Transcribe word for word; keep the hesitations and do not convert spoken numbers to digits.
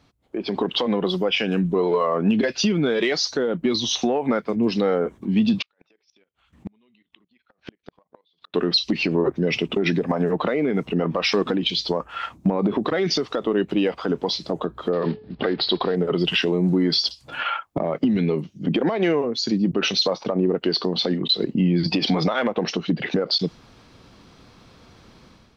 этим коррупционным разоблачением было негативное, резкое, безусловно, это нужно видеть в контексте многих других конфликтных вопросов, которые вспыхивают между той же Германией и Украиной. Например, большое количество молодых украинцев, которые приехали после того, как правительство Украины разрешило им выезд именно в Германию среди большинства стран Европейского Союза. И здесь мы знаем о том, что Фридрих Мерц